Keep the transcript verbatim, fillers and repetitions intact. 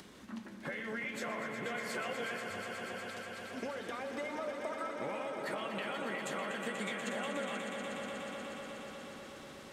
Hey, retard, nice helmet. Wanna die today, motherfucker? Oh, calm down, retard. I think you get your helmet on.